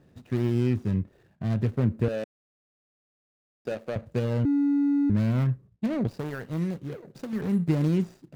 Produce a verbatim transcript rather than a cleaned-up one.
trees and uh, different uh, stuff up there. Man, yeah. So you're in. So you're in Denny's.